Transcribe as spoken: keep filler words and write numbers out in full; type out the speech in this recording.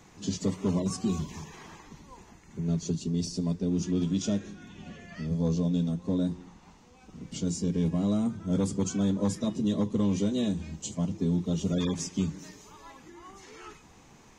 Krzysztof Kowalski. Na trzecie miejsce Mateusz Ludwiczak, wożony na kole przez rywala. Rozpoczynają ostatnie okrążenie. Czwarty Łukasz Rajewski.